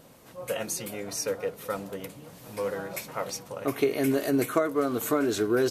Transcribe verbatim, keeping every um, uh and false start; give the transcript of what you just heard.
the M C U circuit from the motor's power supply. Okay, and the and the cardboard on the front is a res